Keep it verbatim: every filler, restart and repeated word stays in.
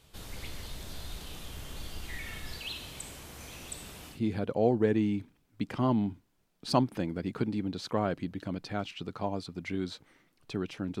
He had already become something that he couldn't even describe. He'd become attached to the cause of the Jews to return to